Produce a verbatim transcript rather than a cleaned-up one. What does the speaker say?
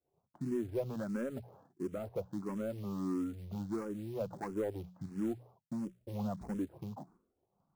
qui n'est jamais la même, et ben ça fait quand même euh, deux heures et demie à trois heures de studio où on apprend des trucs